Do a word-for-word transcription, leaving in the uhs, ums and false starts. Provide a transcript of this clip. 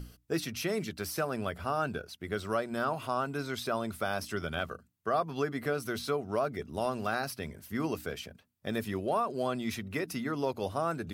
They should change it to selling like Hondas, because right now, Hondas are selling faster than ever. Probably because they're so rugged, long-lasting, and fuel-efficient. And if you want one, you should get to your local Honda